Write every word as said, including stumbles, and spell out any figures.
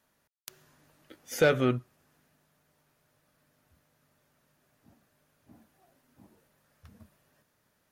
Seven.